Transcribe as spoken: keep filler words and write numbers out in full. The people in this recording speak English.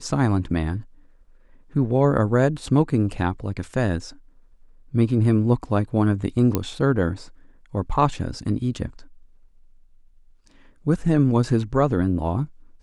silent man, who wore a red smoking cap like a fez, making him look like one of the English sirdars or pashas in Egypt. With him was his brother-in-law,